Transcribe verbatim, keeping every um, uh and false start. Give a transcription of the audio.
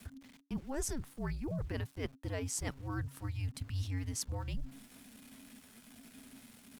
It wasn't for your benefit that I sent word for you to be here this morning.